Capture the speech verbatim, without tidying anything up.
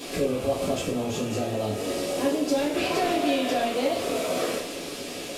What first emotions, Emma? I've enjoyed it. Have you enjoyed it?